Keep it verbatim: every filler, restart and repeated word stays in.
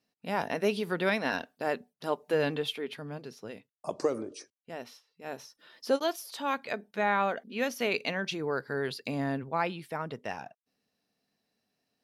Yeah, and thank you for doing that. That helped the industry tremendously. A privilege. Yes, yes. So let's talk about U S A Energy Workers and why you founded that.